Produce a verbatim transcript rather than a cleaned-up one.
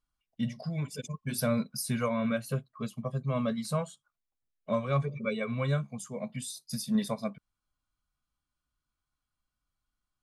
Et du coup, sachant que c'est un- c'est genre un master qui correspond parfaitement à ma licence, en vrai, en fait, bah, il y a moyen qu'on soit. En plus, tu sais, c'est une licence un peu.